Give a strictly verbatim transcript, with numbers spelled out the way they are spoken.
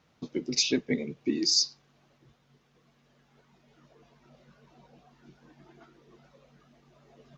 People sleeping in peace.